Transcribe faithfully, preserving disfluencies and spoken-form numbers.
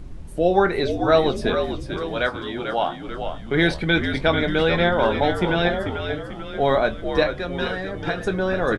Forward is relative, relative to whatever you want. Who here is committed to becoming a millionaire or a multi-millionaire or a decamillionaire, pentamillionaire or a